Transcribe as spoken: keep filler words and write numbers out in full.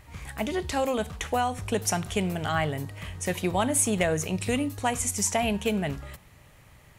I did a total of twelve clips on Kinmen Island, so if you want to see those, including places to stay in Kinmen,